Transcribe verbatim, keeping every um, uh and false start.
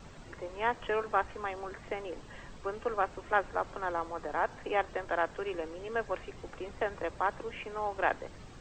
În ea, cerul va fi mai mult senin. Vântul va sufla slab până la moderat, iar temperaturile minime vor fi cuprinse între patru și nouă grade.